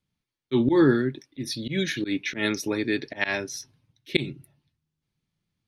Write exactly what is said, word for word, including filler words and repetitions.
The word is usually translated as "king".